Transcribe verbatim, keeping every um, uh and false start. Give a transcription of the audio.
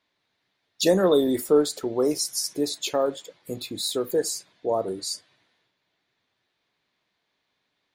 Generally refers to wastes discharged into surface waters.